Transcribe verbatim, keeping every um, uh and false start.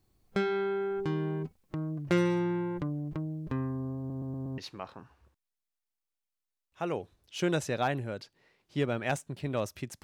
Ich machen. Hallo, schön, dass ihr reinhört. Hier beim ersten Kinderhospiz